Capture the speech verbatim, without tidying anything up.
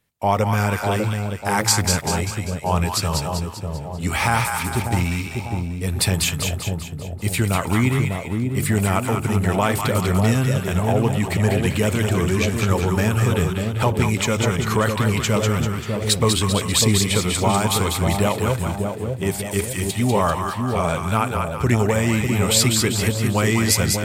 automatically, accidentally, on its own. You have to be intentional. If you're not reading, if you're not opening your life to other men, and all of you committed together to a vision for noble manhood and helping each other and correcting each other and exposing what you see in each other's lives so it can be dealt with, if if, if you are uh, not putting away, you know, secret hidden ways and